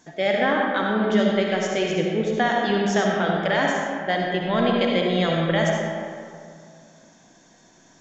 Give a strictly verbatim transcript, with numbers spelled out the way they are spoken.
A terra, amb un joc de castells de fusta i un Sant Pancràs d'antimoni que tenia un braç